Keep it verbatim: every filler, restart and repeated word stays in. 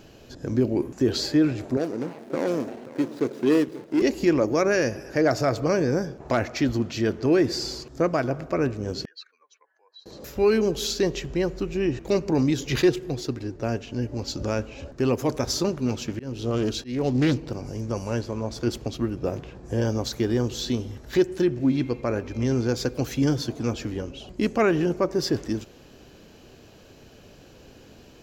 É o meu terceiro diploma, né? Então, fico satisfeito. E aquilo, agora é arregaçar as mangas, né? A partir do dia dois, trabalhar para Pará de Minas. Foi um sentimento de compromisso, de responsabilidade, né, com a cidade. Pela votação que nós tivemos, isso aí aumenta ainda mais a nossa responsabilidade. É, nós queremos, sim, retribuir para Pará de Minas essa confiança que nós tivemos. E Pará de Minas pode ter certeza.